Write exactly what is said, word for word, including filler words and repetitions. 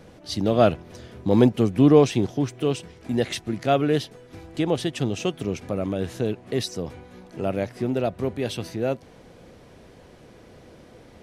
sin hogar. Momentos duros, injustos, inexplicables. ¿Qué hemos hecho nosotros para merecer esto? La reacción de la propia sociedad